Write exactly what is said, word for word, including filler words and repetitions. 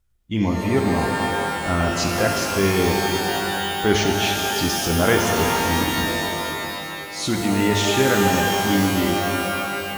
Імовірно, ці тексти пишуть ці сценаристи. Судді не є щирими і